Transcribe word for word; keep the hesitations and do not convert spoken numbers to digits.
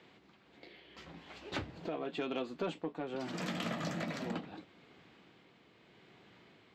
W toalecie od razu też pokażę.